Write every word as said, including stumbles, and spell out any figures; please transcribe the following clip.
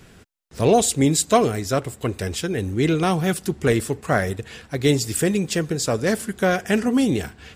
The loss means Tonga is out of contention and will now have to play for pride against defending champion South Africa and Romania,